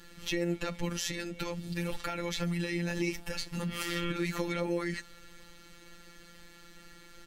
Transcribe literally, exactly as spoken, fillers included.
ochenta por ciento de los cargos a Milei en las listas, ¿no? Lo dijo Grabois.